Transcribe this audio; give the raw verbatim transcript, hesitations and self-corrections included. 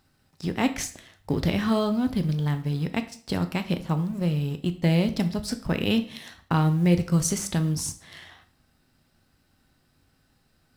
u ích. Cụ thể hơn thì mình làm về u ích cho các hệ thống về y tế, chăm sóc sức khỏe, uh, medical systems.